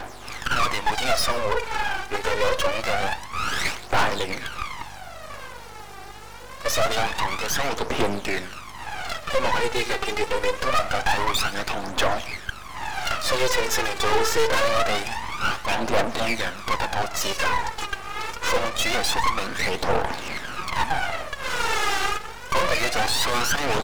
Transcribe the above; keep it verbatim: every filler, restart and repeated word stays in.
我哋每天嘅生活嚟到有種嘅帶領。其實有唔同嘅生活嘅片段，希望喺呢啲嘅片段裏面都能夠體會神嘅同在。所以請聖靈做老師帶我哋講嘅人聽人都得到指教，奉主耶穌嘅名祈禱。講第一就係信生活。